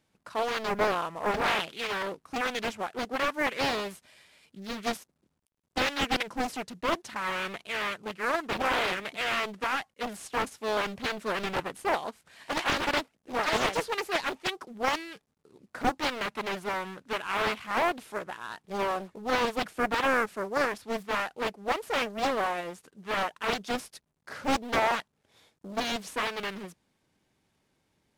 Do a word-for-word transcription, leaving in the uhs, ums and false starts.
calling your mom, or what, you know, clearing the dishwasher, like whatever it is, you just, then you're getting closer to bedtime, and like you're on the way, and that is stressful and painful in and of itself. And, and, and I, well, I just want to say, I think one coping mechanism that I had for that yeah. was, like, for better or for worse, was that, like, once I realized that I just could not leave Simon in his